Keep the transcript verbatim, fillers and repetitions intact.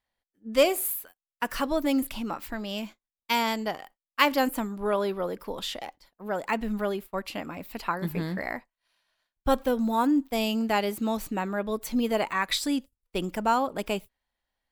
this, a couple of things came up for me, and I've done some really, really cool shit. Really, I've been really fortunate in my photography mm-hmm. career. But the one thing that is most memorable to me that I actually think about, like I